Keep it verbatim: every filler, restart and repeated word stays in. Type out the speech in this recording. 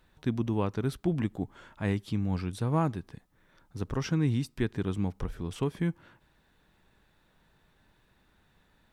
ти будувати республіку, а які можуть завадити. Запрошений гість п'яти розмов про філософію